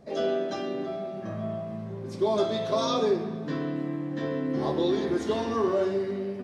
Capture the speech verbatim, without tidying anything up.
It's gonna be cloudy. I believe it's gonna rain.